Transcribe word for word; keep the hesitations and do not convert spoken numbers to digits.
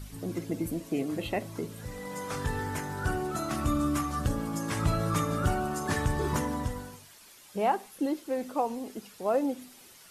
und dich mit diesen Themen beschäftigst. Herzlich willkommen. Ich freue mich